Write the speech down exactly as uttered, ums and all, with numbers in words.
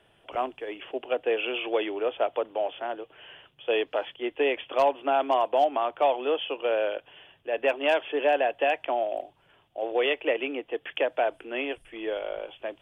comprendre qu'il faut protéger ce joyau-là, ça n'a pas de bon sens, là. C'est parce qu'il était extraordinairement bon, mais encore là, sur euh, la dernière série à l'attaque, on, on voyait que la ligne était plus capable de tenir, puis euh, c'est un